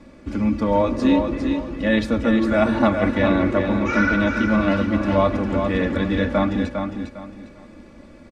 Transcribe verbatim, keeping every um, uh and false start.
Tenuto oggi, ieri è stata dura perché è un tappo molto impegnativo, non ero abituato perché tre dilettanti, dilettanti, dilettanti.